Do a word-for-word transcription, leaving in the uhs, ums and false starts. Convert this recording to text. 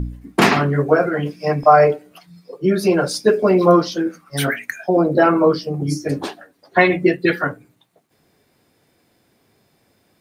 on your weathering, and by using a stippling motion and a pulling down motion, you can kind of get different